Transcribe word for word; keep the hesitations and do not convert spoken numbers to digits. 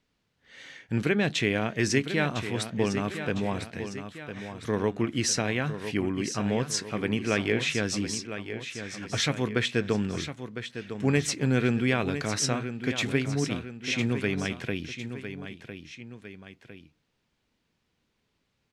În vremea aceea, Ezechia a fost bolnav pe moarte. Prorocul Isaia, fiul lui Amoț, a venit la el și a zis: Așa vorbește Domnul, puneți în rânduială casa, căci vei muri și nu vei mai trăi.